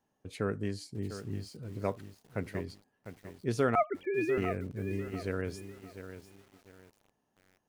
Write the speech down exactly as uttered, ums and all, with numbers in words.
mature these these these uh, developed countries. Is there an opportunity in, in these areas? These areas.